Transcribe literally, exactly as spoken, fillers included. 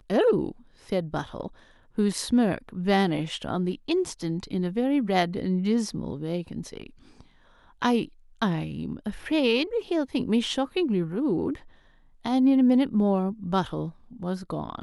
"Oh," said Buttle, whose smirk vanished on the instant in a very red and dismal vacancy. I, I'm afraid he'll think me shockingly rude." And in a minute more Buttle was gone.